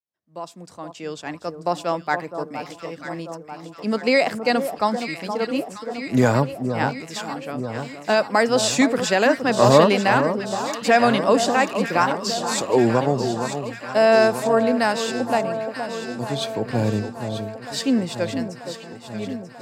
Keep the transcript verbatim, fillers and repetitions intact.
Bas moet gewoon chill zijn. Ik had Bas wel een paar keer kort meegekregen, maar niet. Iemand leer je echt kennen op vakantie, vind je dat niet? Ja. Ja, ja dat is gewoon zo. Ja. Uh, maar het was super gezellig met Bas uh-huh. en Linda. Zij wonen in Oostenrijk, in Graz. Zo, waarom? Uh, voor Linda's opleiding. Wat is het voor opleiding? Geschiedenisdocent.